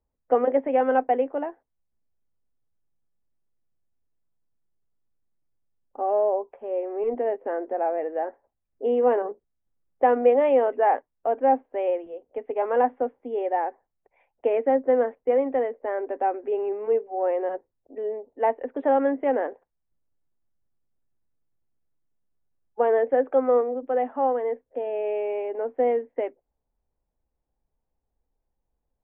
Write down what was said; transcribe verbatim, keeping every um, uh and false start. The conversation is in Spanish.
¿Cómo es que se llama la película? Oh, ok, muy interesante, la verdad. Y bueno, también hay otra, otra serie que se llama La Sociedad, que esa es demasiado interesante también y muy buena. L- ¿La has escuchado mencionar? Bueno, eso es como un grupo de jóvenes que, no sé, se